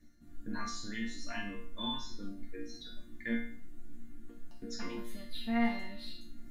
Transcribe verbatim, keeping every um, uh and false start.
Dann hast du wenigstens eine raus, dann quälst du dich einfach, okay? Let's go. It's your trash.